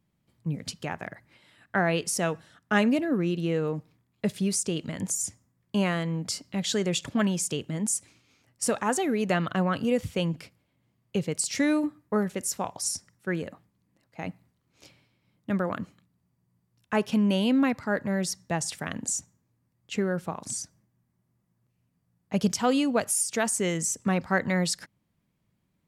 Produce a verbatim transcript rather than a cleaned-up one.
and you're together. All right. So I'm going to read you a few statements, and actually there's twenty statements. So as I read them, I want you to think if it's true or if it's false for you. Okay. Number one, I can name my partner's best friends. True or false? I can tell you what stresses my partner's.